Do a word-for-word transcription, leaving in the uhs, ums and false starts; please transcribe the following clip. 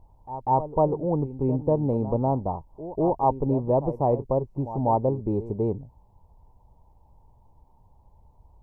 Apple हून printer नहीं बनांदा, ओह् अपनी वैबसाइट पर किश मॉडल बेचदे न।